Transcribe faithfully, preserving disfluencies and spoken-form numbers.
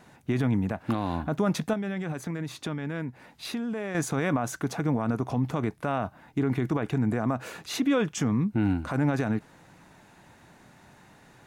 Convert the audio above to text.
예정입니다. 어. 또한 집단 면역이 달성되는 시점에는 실내에서의 마스크 착용 완화도 검토하겠다 이런 계획도 밝혔는데 아마 십이월쯤 음. 가능하지 않을까.